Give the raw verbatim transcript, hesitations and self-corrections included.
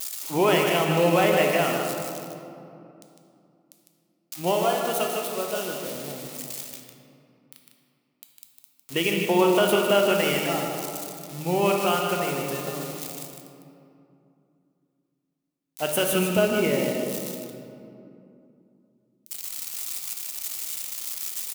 वो है क्या, मोबाइल है क्या? मोबाइल तो सब कुछ बता देते हैं, लेकिन बोलता सुनता तो नहीं है ना, मुंह और कान तो नहीं होते ना। अच्छा सुनता भी है।